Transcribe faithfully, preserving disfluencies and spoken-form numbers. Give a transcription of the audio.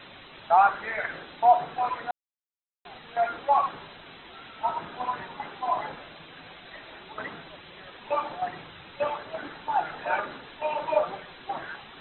Down here. Stop smoking up. Stop. Stop smoking up. Stop. Stop.